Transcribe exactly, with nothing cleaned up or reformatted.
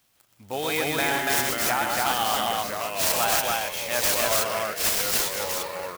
bullion max dot com slash S R R